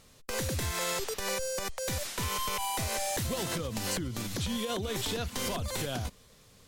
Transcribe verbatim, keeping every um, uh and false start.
Welcome to the G L H F Podcast.